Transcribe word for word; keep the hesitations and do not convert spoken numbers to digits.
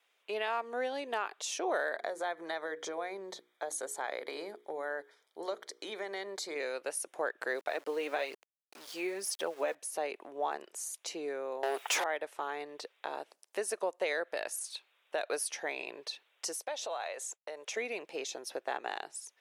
You know, I'm really not sure, as I've never joined a society or looked even into the support group. I believe I used a website once to try to find a physical therapist that was trained to specialize in treating patients with M S.